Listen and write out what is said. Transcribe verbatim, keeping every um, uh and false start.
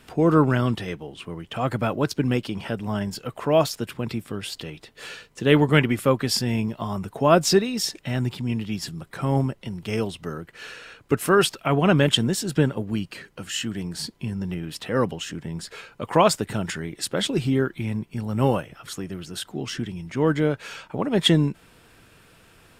Porter Roundtables, where we talk about what's been making headlines across the twenty-first state. Today we're going to be focusing on the Quad Cities and the communities of Macomb and Galesburg. But first, I want to mention this has been a week of shootings in the news, terrible shootings across the country, especially here in Illinois. Obviously, there was the school shooting in Georgia. I want to mention